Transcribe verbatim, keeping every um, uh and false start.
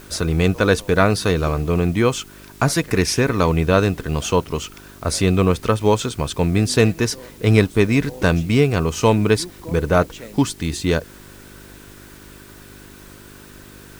Se alimenta la esperanza y el abandono en Dios, hace crecer la unidad entre nosotros, haciendo nuestras voces más convincentes en el pedir también a los hombres verdad, justicia